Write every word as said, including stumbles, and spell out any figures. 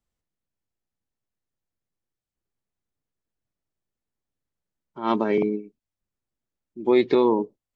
हाँ भाई, वही तो।